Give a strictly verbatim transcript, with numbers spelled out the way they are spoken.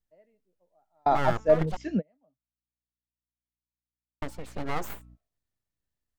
a, a série no cinema. Assistir, nossa.